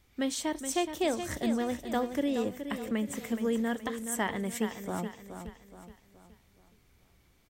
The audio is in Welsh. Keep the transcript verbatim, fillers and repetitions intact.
Mae siartiau cylch yn weledol gryf ac maent yn cyflwyno'r data yn effeithlon.